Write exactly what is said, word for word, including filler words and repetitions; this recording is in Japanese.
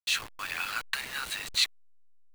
しょっぱい上がったりだぜ。